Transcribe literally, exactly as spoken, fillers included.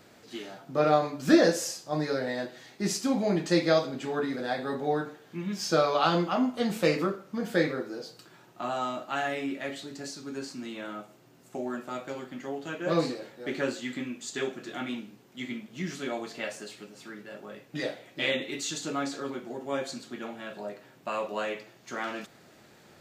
Yeah. But um, this, on the other hand, is still going to take out the majority of an aggro board. Mm-hmm. So I'm I'm in favor. I'm in favor of this. Uh, I actually tested with this in the uh, four and five color control type decks. Oh yeah, yeah. Because you can still put. I mean, you can usually always cast this for the three that way. Yeah. yeah. And it's just a nice early board wipe since we don't have like Bile Blight, Drowned.